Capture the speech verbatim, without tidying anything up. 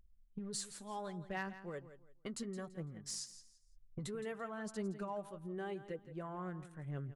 He was falling backward into nothingness, into an everlasting gulf of night that yawned for him.